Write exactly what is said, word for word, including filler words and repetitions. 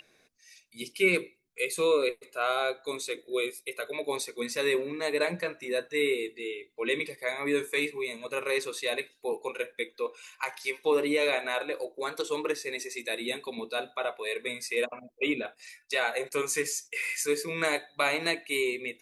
Y es que eso está, consecue- está como consecuencia de una gran cantidad de, de polémicas que han habido en Facebook y en otras redes sociales por- con respecto a quién podría ganarle o cuántos hombres se necesitarían como tal para poder vencer a un gorila. Ya, entonces, eso es una vaina que me